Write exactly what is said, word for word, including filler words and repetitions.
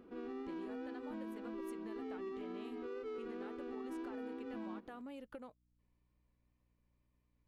தெரியாதனமா அந்த சிவப்பு சிக்னலை தாண்டிட்டேனே. இந்த நாட்டு போலீஸ்காரங்க கிட்ட மாட்டாம இருக்கணும்.